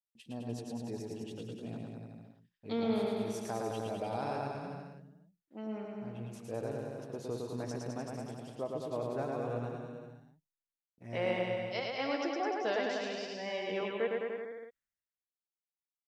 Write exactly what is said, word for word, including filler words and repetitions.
né, nesse contexto que a gente está vivendo. Hum. Escala de trabalho. Hum. A gente espera que as pessoas comecem a ter mais tempo dos próprios hobbies agora, né? É, é, é muito importante isso, né? Eu